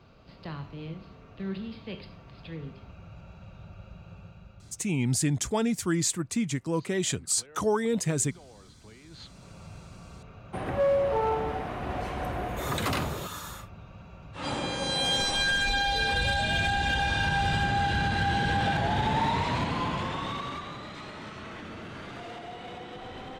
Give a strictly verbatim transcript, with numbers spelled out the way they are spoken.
Stop is thirty-sixth Street. Teams in twenty-three strategic locations. Corient has a